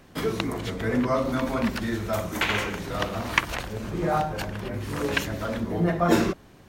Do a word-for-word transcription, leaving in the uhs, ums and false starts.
Quero embora comer um pão de queijo da fruta de casa, não? É pirata, né?